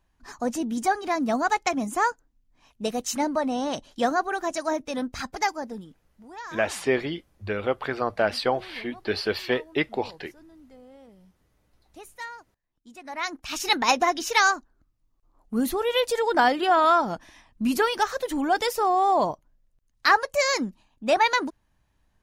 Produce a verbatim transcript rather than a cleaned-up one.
어제 미정이랑 영화 봤다면서? 내가 지난번에 영화 보러 가자고 할 때는 바쁘다고 하더니 뭐야? La série de représentation fut de ce fait écourtée. 됐어. 이제 너랑 다시는 말도 하기 싫어. 왜 소리를 지르고 난리야? 미정이가 하도 졸라대서. 아무튼 내 말만 무...